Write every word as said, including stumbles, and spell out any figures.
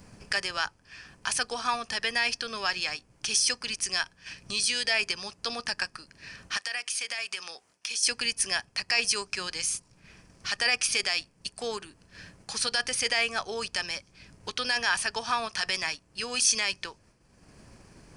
以下では朝ごはんを食べない人の割合、欠食率がにじゅう代で最も高く、働き世代でも欠食率が高い状況です。働き世代イコール子育て世代が多いため、大人が朝ごはんを食べない、用意しないと